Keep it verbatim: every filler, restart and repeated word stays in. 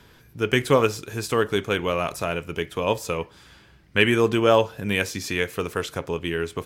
The Big twelve has historically played well outside of the Big twelve, so maybe they'll do well in the S E C for the first couple of years